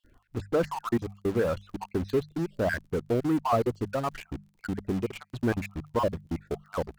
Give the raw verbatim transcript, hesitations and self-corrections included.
The special reason for this will consist in the fact that only by its adoption should the conditions mentioned above be fulfilled.